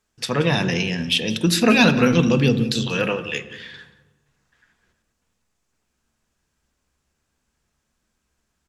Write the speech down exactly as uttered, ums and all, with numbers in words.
بتتفرجي على ايه يعني؟ مش انت كنت بتتفرجي على ابراهيم الابيض وانت صغيره ولا ايه؟